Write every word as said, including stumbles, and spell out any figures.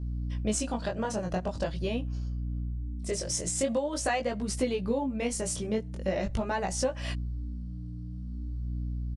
Mais si concrètement ça ne t'apporte rien, c'est ça, c'est, c'est beau, ça aide à booster l'ego, mais ça se limite euh, pas mal à ça.